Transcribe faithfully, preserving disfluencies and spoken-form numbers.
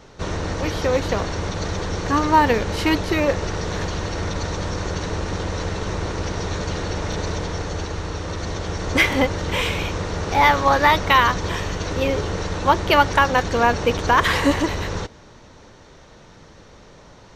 よいしょよいしょ。頑張る。集中。いやもうなんかわけわかんなくなってきた